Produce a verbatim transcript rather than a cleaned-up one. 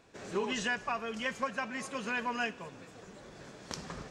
Drugi rzep, Paweł, nie wchodź za blisko z lewą ręką.